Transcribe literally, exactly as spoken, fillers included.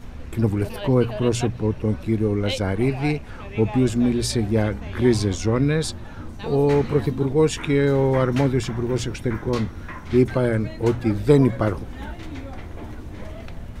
κοινοβουλευτικό εκπρόσωπο τον κύριο Λαζαρίδη, ο οποίος μίλησε για γκρίζες ζώνες. Ο Πρωθυπουργός και ο αρμόδιος Υπουργός Εξωτερικών είπαν ότι δεν υπάρχουν